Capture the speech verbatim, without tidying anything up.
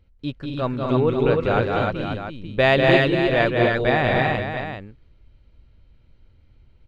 एक कमजोर प्रजाति बैलेली ड्रैगोपैन